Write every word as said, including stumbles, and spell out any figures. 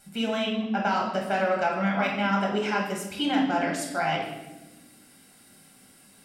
feeling about the federal government right now that we have this peanut butter spread